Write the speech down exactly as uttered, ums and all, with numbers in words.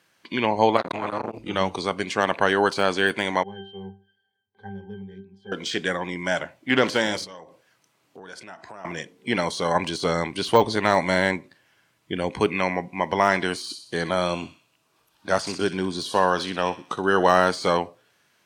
you know, a whole lot going on, you know, because I've been trying to prioritize everything in my life, so kind of eliminating certain shit that don't even matter. You know what I'm saying? So, or that's not prominent, you know. So I'm just um just focusing out, man. You know, putting on my, my blinders, and um got some good news as far as, you know, career wise. So